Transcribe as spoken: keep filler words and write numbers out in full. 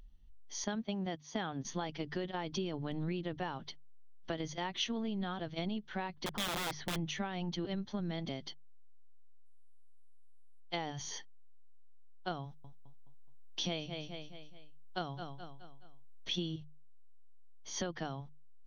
Something that sounds like a good idea when read about, but is actually not of any practical use when trying to implement it. S O K O P SOKO